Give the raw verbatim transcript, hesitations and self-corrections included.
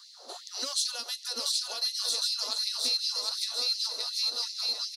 no solamente a los igualeños, sino a los argentinos, los argentinos, los argentinos.